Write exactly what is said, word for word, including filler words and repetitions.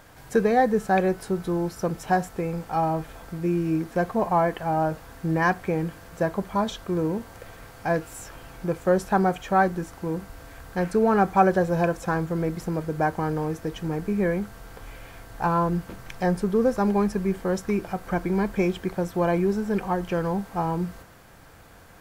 Today I decided to do some testing of the DecoArt uh, napkin decoupage glue. It's the first time I've tried this glue. I do want to apologize ahead of time for maybe some of the background noise that you might be hearing. Um, and to do this, I'm going to be firstly uh, prepping my page, because what I use is an art journal. Um,